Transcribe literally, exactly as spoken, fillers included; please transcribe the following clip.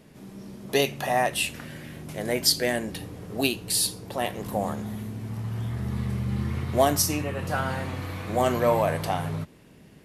big patch, and they'd spend weeks planting corn. One seed at a time, one row at a time.